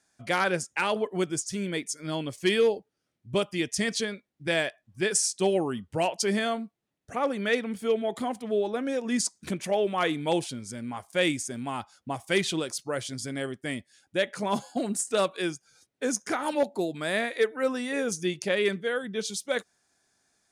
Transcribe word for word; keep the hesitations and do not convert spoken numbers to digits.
a guy that's outward with his teammates and on the field, but the attention that this story brought to him probably made him feel more comfortable. Well, let me at least control my emotions and my face and my my facial expressions and everything. That clone stuff is is comical, man. It really is, D K, and very disrespectful.